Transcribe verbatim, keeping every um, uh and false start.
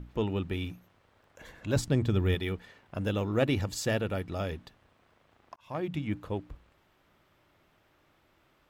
people will be listening to the radio and they'll already have said it out loud. How do you cope?